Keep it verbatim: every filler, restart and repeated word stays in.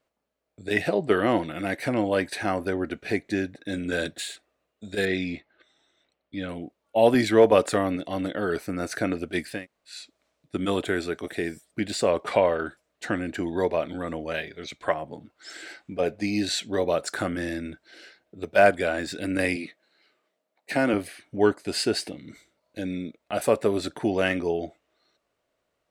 they held their own, and I kind of liked how they were depicted in that they, you know, all these robots are on the, on the Earth, and that's kind of the big thing. The military is like, okay, we just saw a car turn into a robot and run away. There's a problem. But these robots come in, the bad guys, and they kind of work the system. And I thought that was a cool angle.